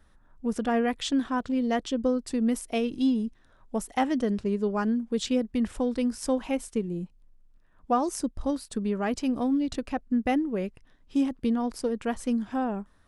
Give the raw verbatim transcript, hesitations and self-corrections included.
with a direction hardly legible to Miss A E, was evidently the one which he had been folding so hastily. While supposed to be writing only to Captain Benwick, he had been also addressing her,